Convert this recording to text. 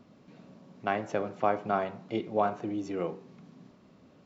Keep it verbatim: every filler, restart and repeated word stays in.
nine seven five nine eight one three Zero